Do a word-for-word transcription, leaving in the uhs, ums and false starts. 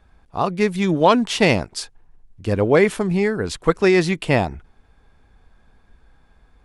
I'll give you one chance. Get away from here as quickly as you can.